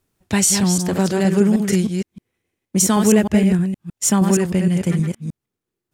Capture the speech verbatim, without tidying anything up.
patience, d'avoir de la volonté. Mais ça en vaut la peine. Ça en vaut la peine, Nathalie.